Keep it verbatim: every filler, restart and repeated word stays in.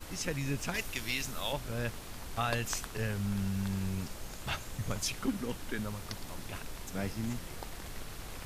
ist ja diese Zeit gewesen auch, äh, als, ähm, man sieht, kommt noch den nochmal kurz auf, ja, das weiß ich nicht.